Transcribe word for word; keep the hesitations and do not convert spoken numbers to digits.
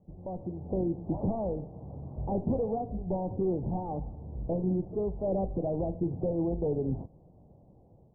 fucking face because I put a wrecking ball through his house and he was so fed up that I wrecked his bay window that he